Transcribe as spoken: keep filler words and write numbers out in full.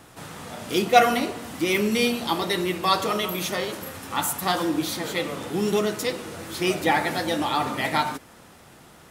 এই কারণে যে এমনি আমাদের নির্বাচনের বিষয়ে আস্থা এবং বিশ্বাসের গুণ ধরেছে সেই জায়গাটা যেন আর ব্যাঘাত